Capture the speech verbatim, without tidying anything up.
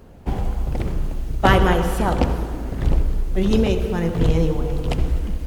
by myself. But he made fun of me anyway.